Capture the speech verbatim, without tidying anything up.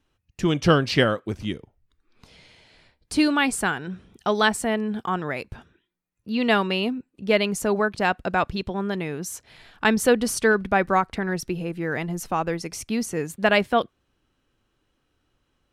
to in turn share it with you. To my son, a lesson on rape. You know me, getting so worked up about people in the news. I'm so disturbed by Brock Turner's behavior and his father's excuses that I felt